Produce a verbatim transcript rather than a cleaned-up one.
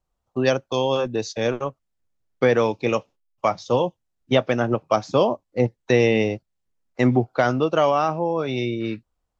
estudiar todo desde cero, pero que los pasó y apenas los pasó, este, en buscando trabajo y